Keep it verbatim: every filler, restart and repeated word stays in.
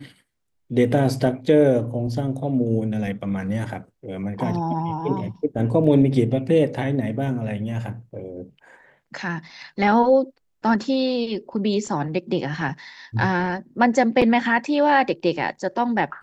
Data Structure โครงสร้างข้อมูลอะไรประมาณเนี้ยครับเออมันก็อ๋อจะมีพื้นฐานพื้นฐานข้อมูลมีกี่ประเภทไทป์ไหนบ้างอะไรเงี้ยครับเออค่ะแล้วตอนที่คุณบีสอนเด็กๆอะค่ะอ่ามันจำเป็นไหมคะที่ว่าเด็กๆอะจะต้องแบบ